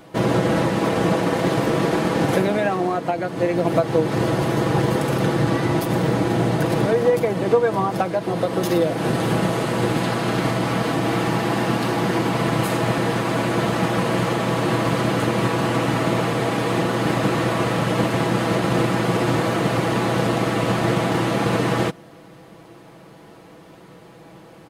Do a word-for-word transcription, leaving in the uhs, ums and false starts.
Ito kami lang mga tagat diri ko bato. Ay kay dito may mga tagat ng bato diya.